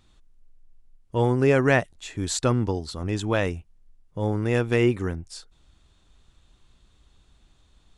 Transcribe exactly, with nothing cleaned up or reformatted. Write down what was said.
Only a wretch who stumbles on his way, only a vagrant.